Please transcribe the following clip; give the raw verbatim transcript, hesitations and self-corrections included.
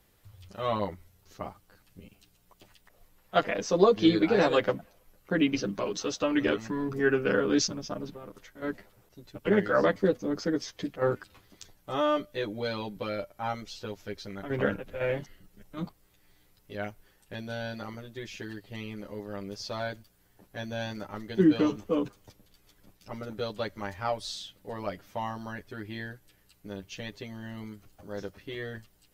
Oh, fuck me. Okay, so low-key, we could have, like, a pretty decent boat system to get mm-hmm. from here to there, at least, and it's not as bad of a trek. Look at a girl back here, it looks like it's too dark. Um, it will, but I'm still fixing that. I mean, during the day. Yeah. yeah, and then I'm gonna do sugarcane over on this side, and then I'm gonna build. Go. I'm gonna build like my house or like farm right through here, and then a chanting room right up here,